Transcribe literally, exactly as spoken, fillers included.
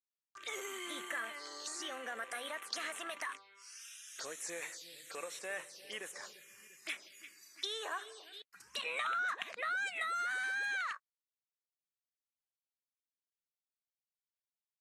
いかん、シオンがまたイラつき始めた。こいつ殺していいですか？いいよ。ってノーノーノー